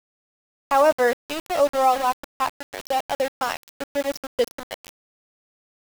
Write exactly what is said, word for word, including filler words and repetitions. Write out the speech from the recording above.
However, due to overall lack of patronage at other times, the service was discontinued.